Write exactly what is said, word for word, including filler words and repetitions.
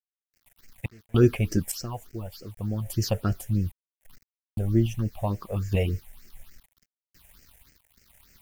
It is located southwest of the Monte Sabatini, in the regional park of Veii.